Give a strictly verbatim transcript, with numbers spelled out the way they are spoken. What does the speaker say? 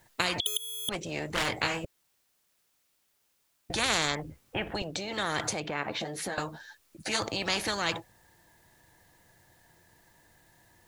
I with you that I, again, if we do not take action, so feel you may feel like,